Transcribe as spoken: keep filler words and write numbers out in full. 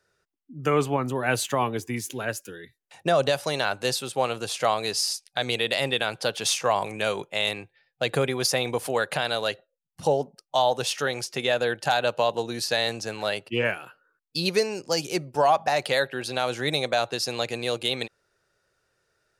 those ones were as strong as these last three. No, definitely not. This was one of the strongest. I mean, it ended on such a strong note. And like Cody was saying before, it kind of like pulled all the strings together, tied up all the loose ends. And like, yeah, even like it brought back characters. And I was reading about this in like a Neil Gaiman